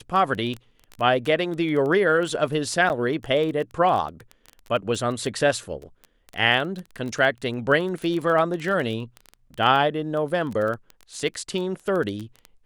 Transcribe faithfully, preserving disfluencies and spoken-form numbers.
poverty by getting the arrears of his salary paid at Prague, but was unsuccessful, and, contracting brain fever on the journey, died in November sixteen thirty